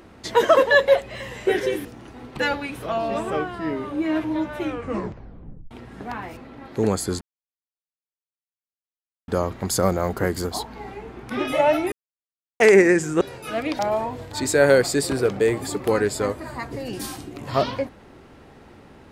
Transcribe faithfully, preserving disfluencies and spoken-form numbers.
She's that week's old. She's so cute. Yeah, little teacup. Right. Who wants this dog? I'm selling it on Craigslist. Hey, this is. Let me go. She said her sister's a big supporter, so. Huh?